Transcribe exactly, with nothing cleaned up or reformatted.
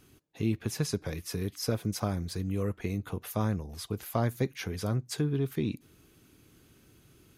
He participated seven times in European Cup finals with five victories and two defeats.